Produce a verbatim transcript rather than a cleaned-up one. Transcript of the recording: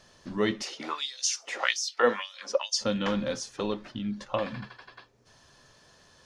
"Reutelis trisperma" is also known as Philippine tongue.